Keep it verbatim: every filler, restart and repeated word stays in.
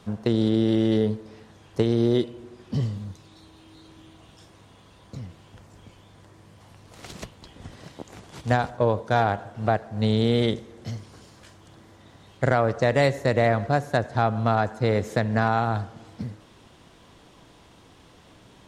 ตีตีณโอกาสบัดนี้เราจะได้แสดงพระสัทธรรมเทศนา